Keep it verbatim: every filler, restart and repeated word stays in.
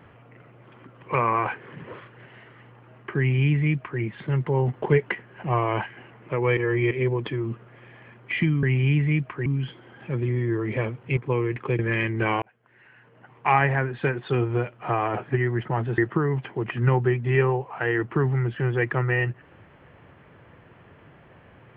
Uh, pretty easy, pretty simple, quick. Uh, that way are you able to choose pretty easy, pretty of you already have uploaded, click, and uh, I have it set so that uh, video responses are approved, which is no big deal. I approve them as soon as I come in.